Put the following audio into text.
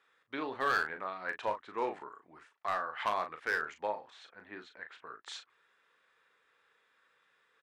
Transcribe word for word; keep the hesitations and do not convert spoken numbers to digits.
Bill Hearn and I talked it over with our Hahn Affairs boss and his experts.